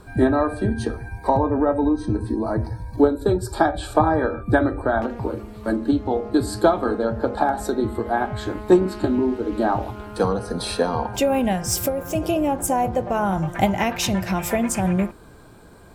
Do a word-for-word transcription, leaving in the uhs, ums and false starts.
in our future. Call it a revolution if you like. When things catch fire democratically, when people discover their capacity for action, things can move at a gallop. Jonathan Shell. Join us for Thinking Outside the Bomb, an action conference on nuclear